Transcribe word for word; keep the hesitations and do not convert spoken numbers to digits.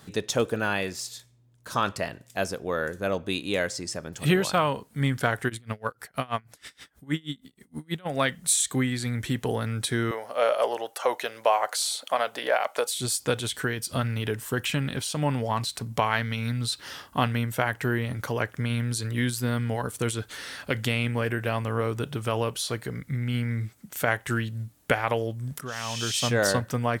the tokenized content, as it were, that'll be E R C seven twenty-one. Here's how Meme Factory is going to work. Um, we we don't like squeezing people into a, a little token box on a D app. That's just that just creates unneeded friction. If someone wants to buy memes on Meme Factory and collect memes and use them, or if there's a, a game later down the road that develops like a Meme Factory battleground or some, sure. something like